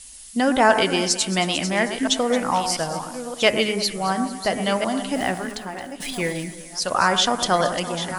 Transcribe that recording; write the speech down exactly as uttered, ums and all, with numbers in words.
No doubt it is to many American children also, yet it is one that no one can ever tire of hearing, so I shall tell it again.